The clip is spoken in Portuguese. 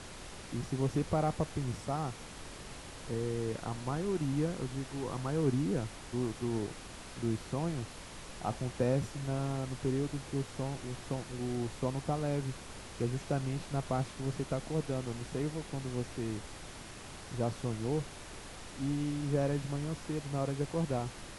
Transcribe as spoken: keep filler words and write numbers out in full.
E se você parar para pensar, é, a maioria, eu digo, a maioria do, do, dos sonhos acontece na, no período que o, son, o, son, o sono está leve, que é justamente na parte que você está acordando. Eu não sei quando você já sonhou e já era de manhã cedo, na hora de acordar.